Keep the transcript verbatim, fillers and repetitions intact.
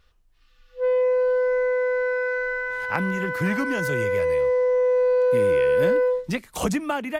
앞니를 긁으면서 얘기하네요. 예예. 이제 거짓말이라